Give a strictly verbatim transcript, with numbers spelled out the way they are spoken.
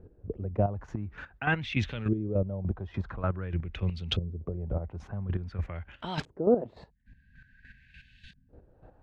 like Galaxy, and she's kind of really well known because she's collaborated with tons and tons of brilliant artists. How am we doing so far? Ah, oh, good.